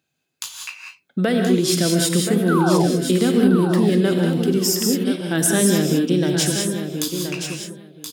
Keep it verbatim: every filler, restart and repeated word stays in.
Bayibuli kitabo kitukuvu nnyo era buli muntu yenna omukristu asaanye abeere nakyo.